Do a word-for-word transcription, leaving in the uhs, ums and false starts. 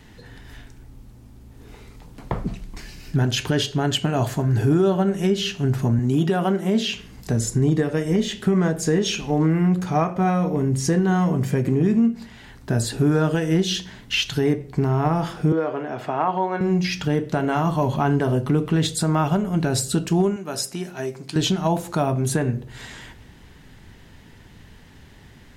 Man spricht manchmal auch vom höheren Ich und vom niederen Ich. Das niedere Ich kümmert sich um Körper und Sinne und Vergnügen. Das höhere Ich strebt nach höheren Erfahrungen, strebt danach, auch andere glücklich zu machen und das zu tun, was die eigentlichen Aufgaben sind.